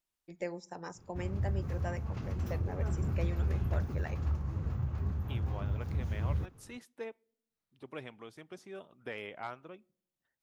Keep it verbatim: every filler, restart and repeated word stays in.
te gusta más? Coméntame y trata de convencerme a ver si es que hay uno mejor que el iPhone. Y bueno, creo que mejor no existe. Yo, por ejemplo, siempre he sido de Android.